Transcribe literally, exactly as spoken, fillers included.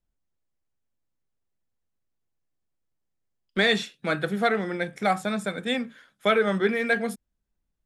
ماشي، ما انت في فرق ما بين انك تطلع سنه سنتين، فرق ما بين انك مثلا